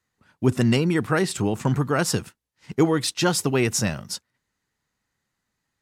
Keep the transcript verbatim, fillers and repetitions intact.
with the Name Your Price tool from Progressive. It works just the way it sounds.